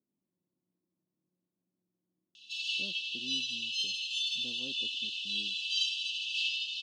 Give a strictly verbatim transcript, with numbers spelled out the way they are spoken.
Так средненько. Давай посмешней.